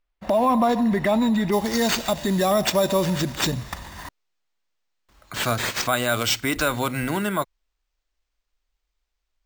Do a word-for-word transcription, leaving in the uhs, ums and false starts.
Bauarbeiten begannen jedoch erst ab dem Jahre zweitausendsiebzehn. Fast zwei Jahre später wurden nun im